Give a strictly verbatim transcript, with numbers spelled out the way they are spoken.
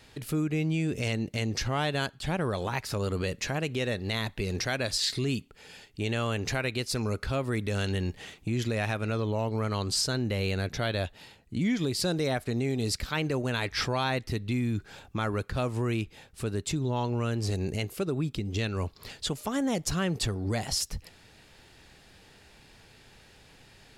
food in you, and and try not try to relax a little bit, try to get a nap in, try to sleep, you know, and try to get some recovery done. And usually I have another long run on Sunday, and I try to usually Sunday afternoon is kind of when I try to do my recovery for the two long runs and and for the week in general. So find that time to rest.